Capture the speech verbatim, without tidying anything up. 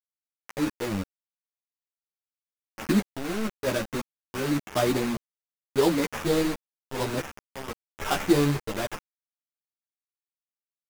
fighting. Two teams that have been really fighting. Joe Mixon will miss concussion, so that's